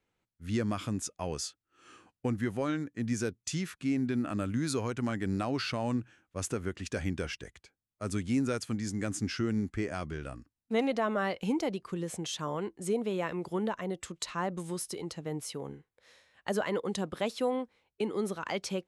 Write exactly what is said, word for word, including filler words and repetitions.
Wir machen's aus. Und wir wollen in dieser tiefgehenden Analyse heute mal genau schauen, was da wirklich dahinter steckt. Also jenseits von diesen ganzen schönen P R-Bildern. Wenn wir da mal hinter die Kulissen schauen, sehen wir ja im Grunde eine total bewusste Intervention. Also eine Unterbrechung in unserer alltäglichen